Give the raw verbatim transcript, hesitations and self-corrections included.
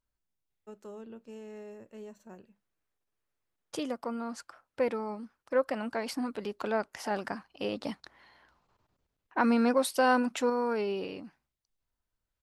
todo lo que ella sale. Sí, la conozco, pero creo que nunca he visto una película que salga ella. A mí me gusta mucho, eh,